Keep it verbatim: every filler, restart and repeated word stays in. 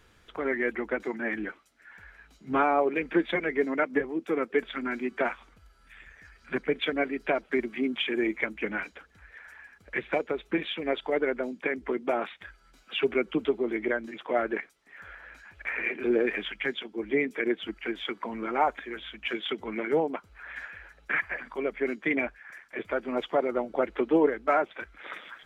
Squadra che ha giocato meglio, ma ho l'impressione che non abbia avuto la personalità, la personalità per vincere il campionato. È stata spesso una squadra da un tempo e basta, soprattutto con le grandi squadre. È successo con l'Inter, è successo con la Lazio, è successo con la Roma, con la Fiorentina è stata una squadra da un quarto d'ora e basta.